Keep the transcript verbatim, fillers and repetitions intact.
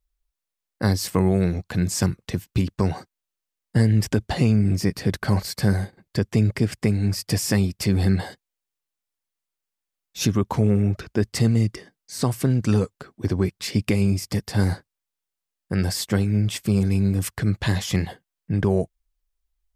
As for all consumptive people, and the pains it had cost her to think of things to say to him, she recalled the timid, softened look with which he gazed at her, and the strange feeling of compassion and awe